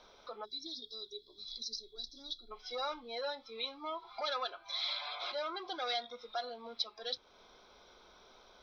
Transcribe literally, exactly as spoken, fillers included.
con noticias de todo tipo, que si secuestros, corrupción, miedo, incivismo... Bueno, bueno, de momento no voy a anticiparles mucho, pero es...